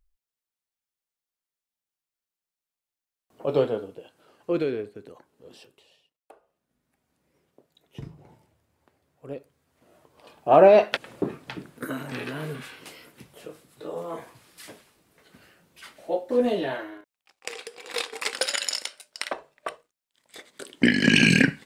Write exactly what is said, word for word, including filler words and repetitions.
哦，对对对对，哦对对对对，よしよし。あれあれなになにちょっとコップねじゃん。